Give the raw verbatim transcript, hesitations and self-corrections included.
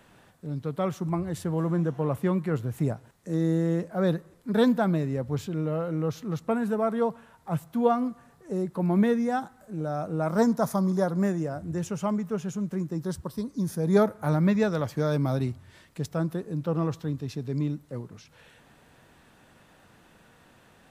Pero en total suman ese volumen de población que os decía. Eh, a ver, renta media, pues lo, los, los planes de barrio actúan eh, como media, la, la renta familiar media de esos ámbitos es un treinta y tres por ciento inferior a la media de la Ciudad de Madrid, que está en, en torno a los treinta y siete mil euros.